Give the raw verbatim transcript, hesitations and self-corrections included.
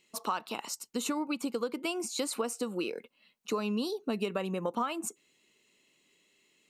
Podcast, the show where we take a look at things just west of weird. Join me, my good buddy Mabel Pines,